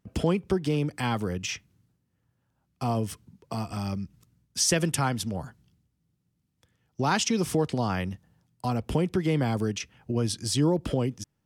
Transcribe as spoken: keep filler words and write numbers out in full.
point per game average of uh, um, seven times more. Last year, the fourth line on a point per game average was zero point